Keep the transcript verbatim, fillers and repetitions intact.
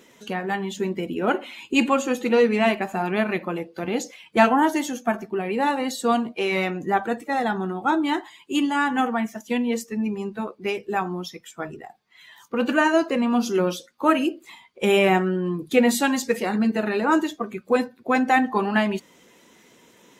que hablan en su interior y por su estilo de vida de cazadores-recolectores. Y algunas de sus particularidades son eh, la práctica de la monogamia y la normalización y extendimiento de la homosexualidad. Por otro lado, tenemos los Kori, eh, quienes son especialmente relevantes porque cu- cuentan con una emisión